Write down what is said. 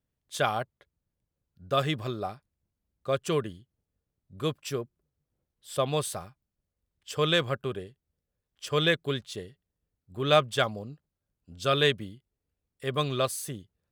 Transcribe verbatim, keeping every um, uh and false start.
ଚାଟ୍, ଦହି ଭଲ୍ଲା, କଚୋଡ଼ି, ଗୁପଚୁପ୍, ସମୋସା, ଛୋଲେ ଭଟୁରେ, ଛୋଲେ କୁଲ୍‌ଚେ, ଗୁଲାବ୍ ଜାମୁନ୍, ଜଲେବି ଏବଂ ଲସ୍ସି